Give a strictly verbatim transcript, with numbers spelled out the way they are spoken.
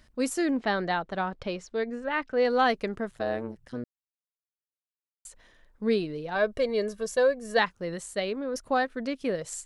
We soon found out that our tastes were exactly alike in preferring con- Really, our opinions were so exactly the same, it was quite ridiculous.